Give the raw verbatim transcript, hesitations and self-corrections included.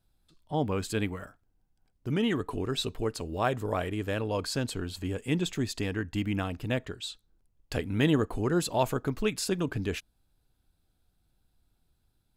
almost anywhere. The Mini Recorder supports a wide variety of analog sensors via industry-standard D B nine connectors. Titan Mini Recorders offer complete signal conditioning